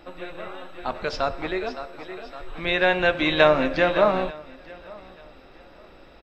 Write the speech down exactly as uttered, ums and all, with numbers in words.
आपका साथ मिलेगा। मेरा नबी लाजवाब,